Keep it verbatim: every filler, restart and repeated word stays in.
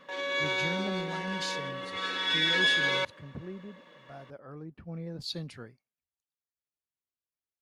The German Langshan's creation was completed by the early twentieth century.